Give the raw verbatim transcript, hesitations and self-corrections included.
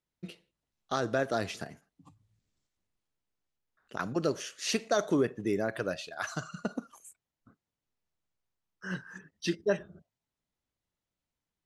Albert Einstein. Lan bu da şıklar kuvvetli değil arkadaş ya. Şıklar.